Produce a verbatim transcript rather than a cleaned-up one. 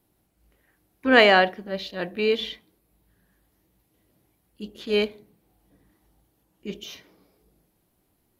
Buraya arkadaşlar bir iki üç